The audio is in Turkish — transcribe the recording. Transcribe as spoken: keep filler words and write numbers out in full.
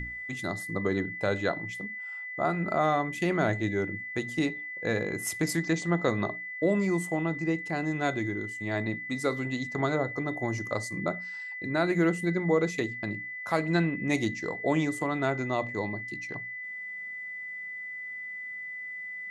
için aslında böyle bir tercih yapmıştım. Ben em, şeyi merak ediyorum. Peki e, spesifikleştirmek adına on yıl sonra direkt kendini nerede görüyorsun? Yani biz az önce ihtimaller hakkında konuştuk aslında. E, nerede görüyorsun dedim bu arada şey hani kalbinden ne geçiyor? on yıl sonra nerede ne yapıyor olmak geçiyor?